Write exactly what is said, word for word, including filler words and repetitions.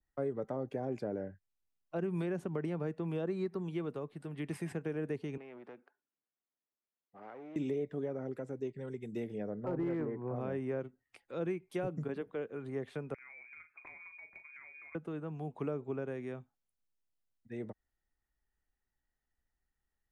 भाई बताओ क्या हाल चाल है। अरे मेरा सब बढ़िया भाई। तुम यार ये तुम ये बताओ कि तुम जी टी सिक्स का ट्रेलर देखे कि नहीं अभी तक। भाई लेट हो गया था हल्का सा देखने में, लेकिन देख लिया था, नौ अरे मिनट लेट था भाई बस। यार। अरे क्या गजब का रिएक्शन था। तो एकदम मुंह खुला खुला रह गया। अरे